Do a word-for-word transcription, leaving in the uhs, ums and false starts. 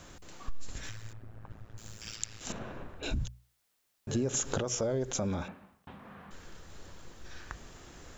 Молодец, красавица она.